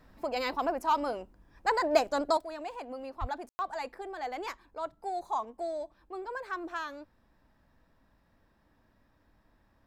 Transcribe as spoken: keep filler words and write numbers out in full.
ฝึกยังไงความรับผิดชอบมึงตั้งแต่เด็กจนโตกูยังไม่เห็นมึงมีความรับผิดชอบอะไรขึ้นมาเลยแล้วเนี่ยรถกูของกูมึงก็มาทำพัง